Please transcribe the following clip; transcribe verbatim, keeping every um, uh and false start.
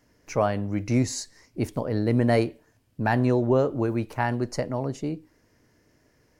try and reduce, if not eliminate, manual work where we can with technology.